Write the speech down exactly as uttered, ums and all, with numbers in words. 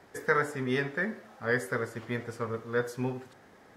este recipiente, a este recipiente. So let's move